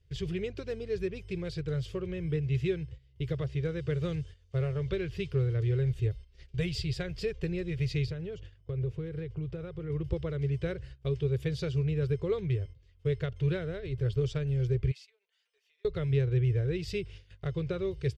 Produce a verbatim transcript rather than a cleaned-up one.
el sufrimiento de miles de víctimas se transforme en bendición y capacidad de perdón para romper el ciclo de la violencia. Daisy Sánchez tenía dieciséis años cuando fue reclutada por el grupo paramilitar Autodefensas Unidas de Colombia. Fue capturada y tras dos años de prisión decidió cambiar de vida. Daisy ha contado que